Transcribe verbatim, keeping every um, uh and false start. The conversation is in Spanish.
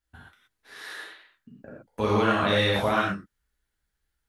Pues bueno, eh, Juan,